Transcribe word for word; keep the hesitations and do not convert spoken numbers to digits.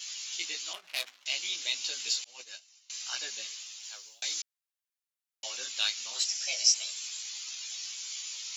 He did not have any mental disorder other than heroin disorder diagnosed previously.